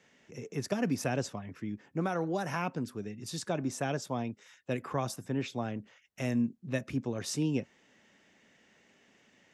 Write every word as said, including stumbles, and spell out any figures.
It's got to be satisfying for you. No matter what happens with it, it's just got to be satisfying that it crossed the finish line and that people are seeing it.